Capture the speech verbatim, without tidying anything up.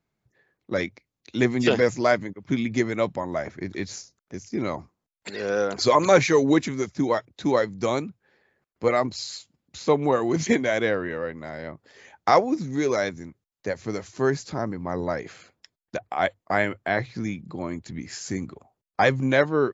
like living your best life and completely giving up on life. It, it's it's you know. Yeah. So I'm not sure which of the two I, two I've done, but I'm s- somewhere within that area right now. You know? I was realizing that for the first time in my life, that I I am actually going to be single. I've never